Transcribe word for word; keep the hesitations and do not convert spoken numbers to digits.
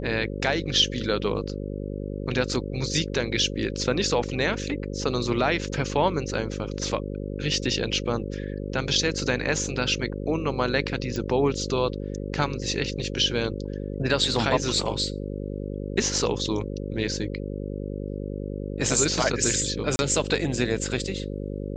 äh, Geigenspieler dort. Und der hat so Musik dann gespielt. Zwar nicht so auf nervig, sondern so Live-Performance einfach. Das war richtig entspannt. Dann bestellst du dein Essen, da schmeckt unnormal lecker, diese Bowls dort. Kann man sich echt nicht beschweren. Sieht aus wie so ein Bambushaus. Ist es auch so mäßig? Ist also es, ist es tatsächlich ist, so. Also das ist auf der Insel jetzt, richtig?